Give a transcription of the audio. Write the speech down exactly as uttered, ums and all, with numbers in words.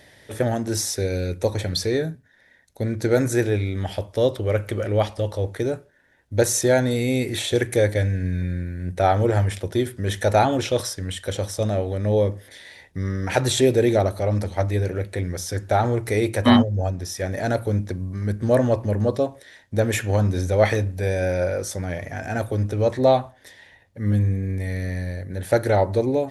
فيها مهندس آه، طاقة شمسية. كنت بنزل المحطات وبركب ألواح طاقة وكده. بس يعني ايه، الشركة كان تعاملها مش لطيف، مش كتعامل شخصي، مش كشخصنة او ان هو محدش يقدر يجي على كرامتك وحد يقدر يقول لك كلمة، بس التعامل كايه، مم. كتعامل مهندس. يعني انا كنت متمرمط مرمطة. ده مش مهندس، ده واحد آه، صنايعي. يعني انا كنت بطلع من آه، من الفجر يا عبد الله،